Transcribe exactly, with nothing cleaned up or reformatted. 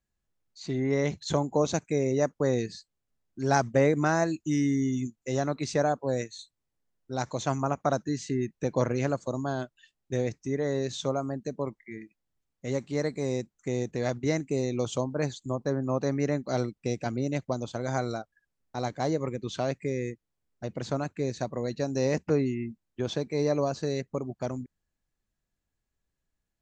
Sí, es- son cosas que ella pues las ve mal y ella no quisiera pues las cosas malas para ti. Si te corrige la forma de vestir es solamente porque ella quiere que, que te veas bien, que los hombres no te, no te miren al que camines cuando salgas a la, a la calle, porque tú sabes que hay personas que se aprovechan de esto y yo sé que ella lo hace es por buscar un